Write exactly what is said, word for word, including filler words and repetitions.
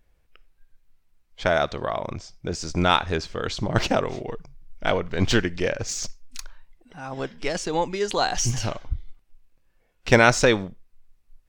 Shout out to Rollins. This is not his first Markout Award. I would venture to guess. I would guess it won't be his last. No. Can I say